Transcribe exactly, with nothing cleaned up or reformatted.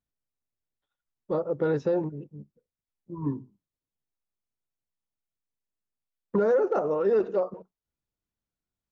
Ma per esempio, mm. No, in realtà no, io,